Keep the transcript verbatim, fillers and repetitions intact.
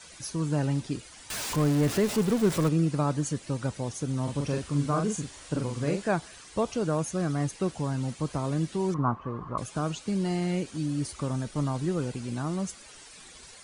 suzelenki, koji je tek u drugoj polovini dvadesetog, a posebno početkom dvadeset prvog veka, počeo da osvaja mesto kojemu po talentu, značaju zaostavštine i skoro neponovljivoj originalnost